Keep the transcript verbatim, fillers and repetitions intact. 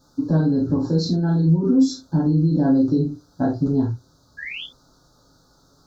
talde profesionalei buruz ari dira beti, jakina.